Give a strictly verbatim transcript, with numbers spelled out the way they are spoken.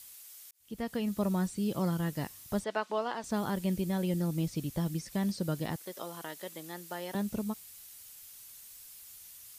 Kita ke informasi olahraga. Pesepak bola asal Argentina Lionel Messi ditahbiskan sebagai atlet olahraga dengan bayaran per